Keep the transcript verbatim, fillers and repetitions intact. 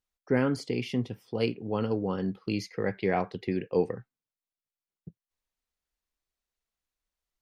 Ground station to Flight one oh one, please correct your altitude, over.